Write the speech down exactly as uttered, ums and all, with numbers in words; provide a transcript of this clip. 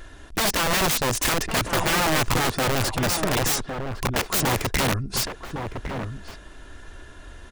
These dimensions tend to give the whole report of the muscular's face a box-like appearance.